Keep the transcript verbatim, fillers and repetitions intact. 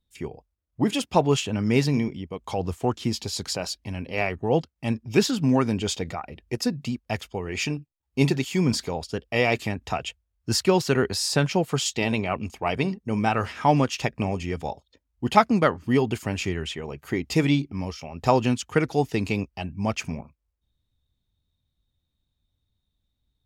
fuel. We've just published an amazing new ebook called The Four Keys to Success in an A I World, and this is more than just a guide. It's a deep exploration into the human skills that A I can't touch, the skills that are essential for standing out and thriving, no matter how much technology evolves. We're talking about real differentiators here, like creativity, emotional intelligence, critical thinking, and much more.